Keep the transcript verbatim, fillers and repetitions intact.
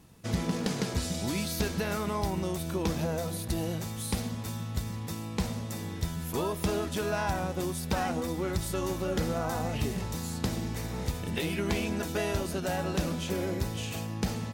We sat down on those courthouse steps, fourth of July, those fireworks over our heads, and they'd ring the bells of that little church